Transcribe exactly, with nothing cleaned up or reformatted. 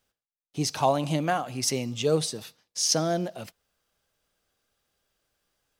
He's calling him out. He's saying, Joseph, son of